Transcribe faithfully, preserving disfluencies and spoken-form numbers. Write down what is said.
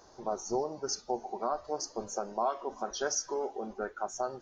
war Sohn des Prokurators von San Marco Francesco und der Cassandra